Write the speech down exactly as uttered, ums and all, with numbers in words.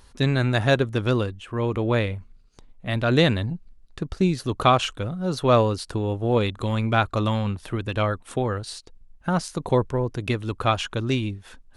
Then and the head of the village rode away, and Olenin, to please Lukashka as well as to avoid going back alone through the dark forest, asked the corporal to give Lukashka leave,